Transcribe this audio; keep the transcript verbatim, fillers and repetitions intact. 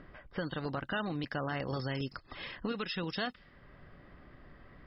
Цэнтр выбаркаму Мікалай Лазавік. Выбарчы ўчастак